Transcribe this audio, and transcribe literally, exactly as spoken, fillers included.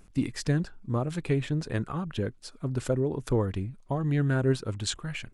The extent, modifications, and objects of the federal authority are mere matters of discretion.